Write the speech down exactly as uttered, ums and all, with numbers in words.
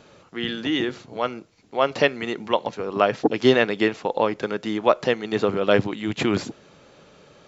relive one one ten minute block of your life again and again for all eternity, what ten minutes of your life would you choose?